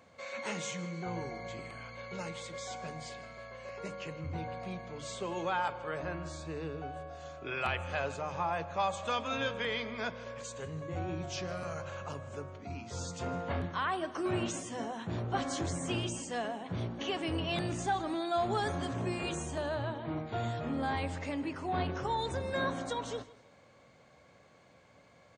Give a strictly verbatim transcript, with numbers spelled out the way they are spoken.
As you know, dear, life's expensive. It can make people so apprehensive. Life has a high cost of living. It's the nature of the beast. I agree, sir, but you see, sir, giving in seldom lowers the fee, sir. Life can be quite cold enough, don't you